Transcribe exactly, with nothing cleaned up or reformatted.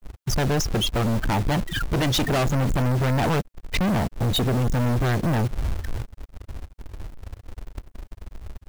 service, which is building content, but then she could also make something for a network channel, and she could make something for, you know,